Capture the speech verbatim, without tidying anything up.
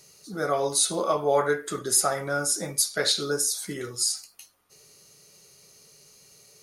were also awarded to designers in specialist fields.